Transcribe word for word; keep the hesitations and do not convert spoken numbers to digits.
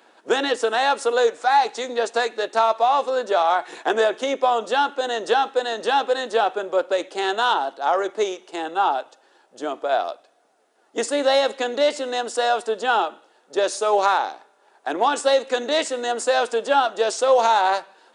then it's an absolute fact. You can just take the top off of the jar and they'll keep on jumping and jumping and jumping and jumping, but they cannot, I repeat, cannot jump out. You see, they have conditioned themselves to jump just so high. And once they've conditioned themselves to jump just so high,